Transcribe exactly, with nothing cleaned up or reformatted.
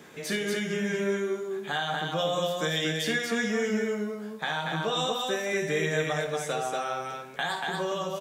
to you, happy birthday to you, happy birthday dear Bible son, happy birthday.